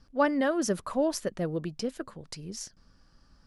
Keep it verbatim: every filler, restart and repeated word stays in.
One knows, of course, that there will be difficulties.